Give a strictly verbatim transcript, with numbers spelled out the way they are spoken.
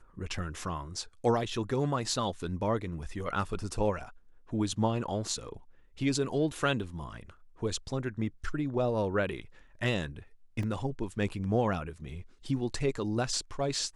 returned Franz, "or I shall go myself and bargain with your affettatore, who is mine also. He is an old friend of mine, who has plundered me pretty well already, and, in the hope of making more out of me, he will take a less price